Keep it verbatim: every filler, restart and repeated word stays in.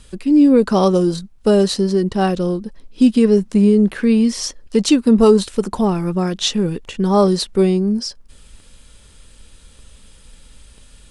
Can you recall those verses entitled, He giveth the increase, that you composed for the choir of our church in Holly Springs?